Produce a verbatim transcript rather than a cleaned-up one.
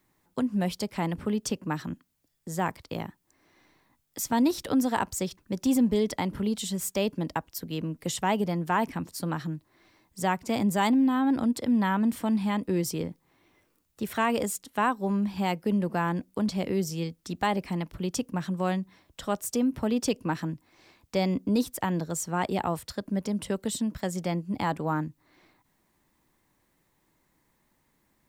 und möchte keine Politik machen, sagt er. Es war nicht unsere Absicht, mit diesem Bild ein politisches Statement abzugeben, geschweige denn Wahlkampf zu machen, sagt er in seinem Namen und im Namen von Herrn Özil. Die Frage ist, warum Herr Gündogan und Herr Özil, die beide keine Politik machen wollen, trotzdem Politik machen. Denn nichts anderes war ihr Auftritt mit dem türkischen Präsidenten Erdogan.